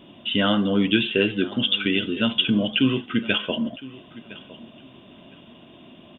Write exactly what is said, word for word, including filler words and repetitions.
Tiens n'ont eu de cesse de construire des instruments toujours plus performants.